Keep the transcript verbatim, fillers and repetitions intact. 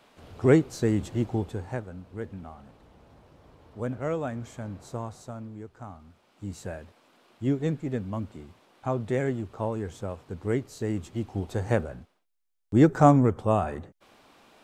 Great sage equal to heaven written on it. When Erlang Shen saw Sun Wukong, he said, "You impudent monkey, how dare you call yourself the great sage equal to heaven?" Wukong replied,